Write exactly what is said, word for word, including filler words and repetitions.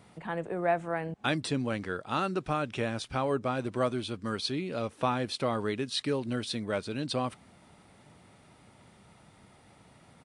kind of irreverent. I'm Tim Wenger on the podcast powered by the Brothers of Mercy, a five-star rated skilled nursing residence off